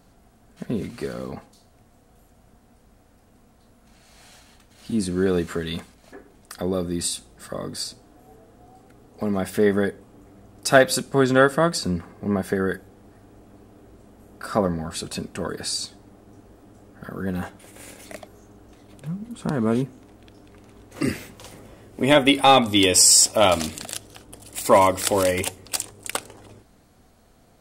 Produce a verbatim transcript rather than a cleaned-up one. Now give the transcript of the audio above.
There you go. He's really pretty. I love these frogs. One of my favorite types of poison dart frogs, and one of my favorite color morphs of Tintorius. Alright, we're gonna... Oh, sorry, buddy. We have the obvious um, frog for a